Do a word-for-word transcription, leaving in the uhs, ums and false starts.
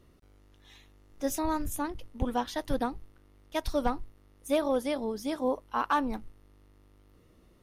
deux cent vingt-cinq boulevard Chateaudun, quatre-vingts, zéro zéro zéro à Amiens